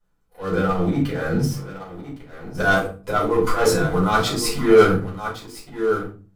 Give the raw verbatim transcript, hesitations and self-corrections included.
or then on weekends, that that we're present. We're not just here. We're not just here